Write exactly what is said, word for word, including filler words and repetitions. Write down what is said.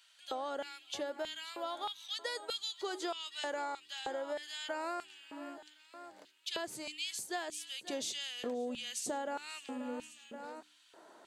دارم چه برم آقا خودت بگو کجا برم در بدرم کسی نیست دست بکشه روی سرم